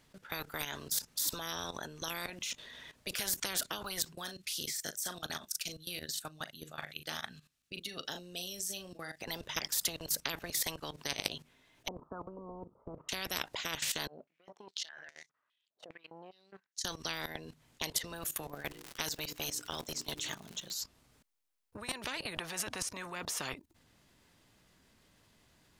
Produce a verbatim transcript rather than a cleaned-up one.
programs, small and large, because there's always one piece that someone else can use from what you've already done. We do amazing work and impact students every single day, and so we need to share that passion with each other to renew, to learn, and to move forward as we face all these new challenges. We invite you to visit this new website,